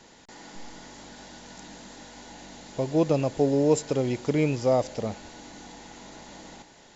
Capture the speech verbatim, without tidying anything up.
погода на полуострове крым завтра